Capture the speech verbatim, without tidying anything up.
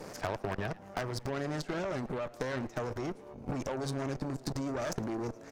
California. I was born in Israel and grew up there in Tel Aviv. We always wanted to move to the U S and be with